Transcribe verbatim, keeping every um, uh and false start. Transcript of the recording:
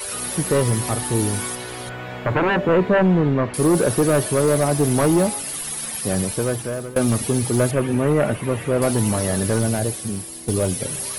فاهم حرفيا. فطبعا ساعتها ان المفروض اسيبها شويه بعد الميه، يعني اسيبها شويه بدل ما تكون كلها شرب ميه، اسيبها شويه بعد الميه، يعني ده اللي انا عارفه في الوالده.